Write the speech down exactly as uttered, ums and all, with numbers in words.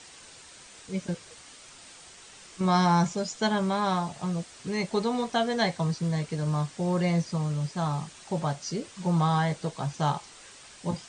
味噌まあ、そしたらまあ、あのね、子供食べないかもしれないけど、まあ、ほうれん草のさ、小鉢、ごま和えとかさ、おひ